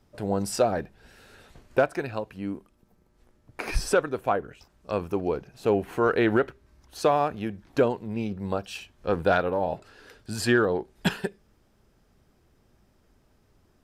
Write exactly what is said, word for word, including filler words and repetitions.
to one side. That's going to help you sever the fibers of the wood. So for a rip saw, you don't need much of that at all. Zero